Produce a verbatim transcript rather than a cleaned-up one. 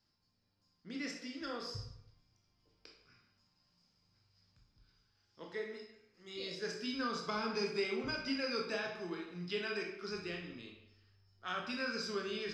Mi destinos. Ok, mi, mis ¿Qué? destinos van desde una tienda de otaku llena de cosas de anime a tiendas de souvenirs